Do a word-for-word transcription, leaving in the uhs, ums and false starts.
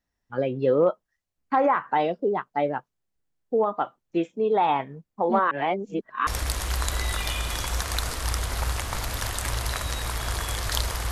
อะไรเยอะถ้าอยากไปก็คืออยากไปแบบพวกแบบดิสนีย์แลนด์เพราะว่าแลนด์ดิส